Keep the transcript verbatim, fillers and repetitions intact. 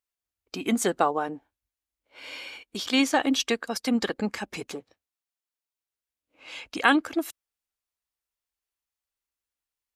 Die Inselbauern. Ich lese ein Stück aus dem dritten Kapitel. Die Ankunft